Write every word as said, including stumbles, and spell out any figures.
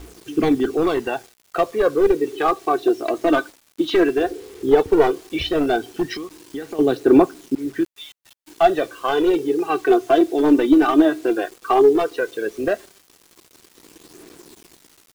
oluşturan bir olayda kapıya böyle bir kağıt parçası asarak içeride yapılan işlemden suçu yasallaştırmak mümkün. Ancak haneye girme hakkına sahip olan da yine anayasa ve kanunlar çerçevesinde